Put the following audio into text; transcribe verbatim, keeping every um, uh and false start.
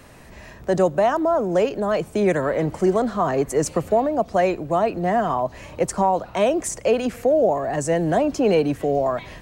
The Dobama Late Night Theater in Cleveland Heights is performing a play right now. It's called Angst eighty-four, as in nineteen eighty-four.